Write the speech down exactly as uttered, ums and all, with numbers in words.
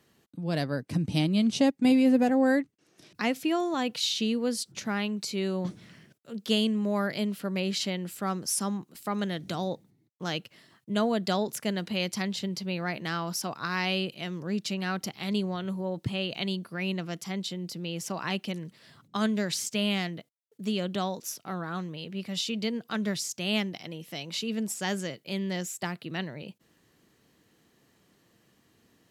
whatever, companionship maybe is a better word. I feel like she was trying to gain more information from some from an adult. Like, no adult's going to pay attention to me right now, so I am reaching out to anyone who will pay any grain of attention to me so I can understand the adults around me, because she didn't understand anything. She even says it in this documentary.